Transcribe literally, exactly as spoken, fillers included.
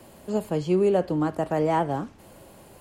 Afegiu-hi la tomata ratllada.